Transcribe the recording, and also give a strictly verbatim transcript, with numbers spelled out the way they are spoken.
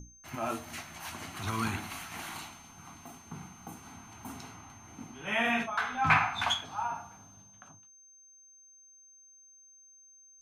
Vale. Pasa bene. Bene, famiglia!